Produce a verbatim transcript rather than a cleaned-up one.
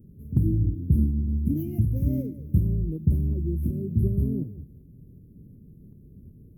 Midday on the Bayou Saint John.